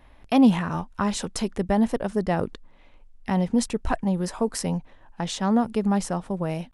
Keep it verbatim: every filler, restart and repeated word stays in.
Anyhow, I shall take the benefit of the doubt, and if Mister Putney was hoaxing, I shall not give myself away.